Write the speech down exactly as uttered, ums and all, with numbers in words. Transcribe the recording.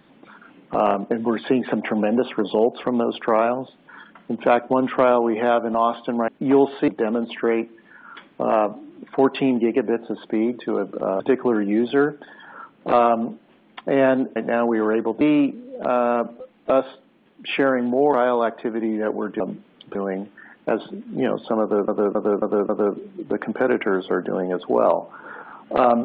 Um, and we're seeing some tremendous results from those trials. In fact, one trial we have in Austin, right, you'll see demonstrate uh, fourteen gigabits of speed to a, a particular user. Um, and now we were able to see uh, us sharing more trial activity that we're doing, as you know, some of the, the, the, the, the, the competitors are doing as well. Um,